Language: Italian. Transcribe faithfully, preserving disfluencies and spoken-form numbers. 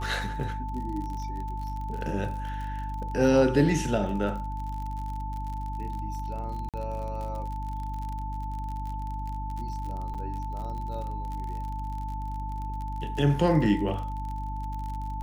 eh, uh, dell'Islanda. Dell'Islanda. Islanda, Islanda, non, non mi viene. È un po' ambigua.